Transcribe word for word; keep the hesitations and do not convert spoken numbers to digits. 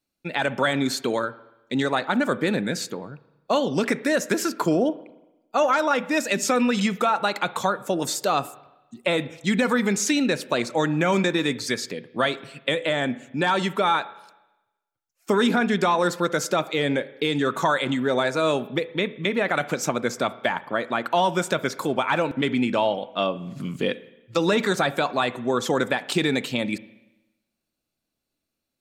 at a brand new store and you're like, I've never been in this store. Oh, look at this. This is cool. Oh, I like this. And suddenly you've got like a cart full of stuff and you've never even seen this place or known that it existed, right? And, and now you've got three hundred dollars worth of stuff in, in your cart and you realize, oh, maybe, maybe I got to put some of this stuff back, right? Like all this stuff is cool, but I don't maybe need all of it. The Lakers, I felt like, were sort of that kid in the candy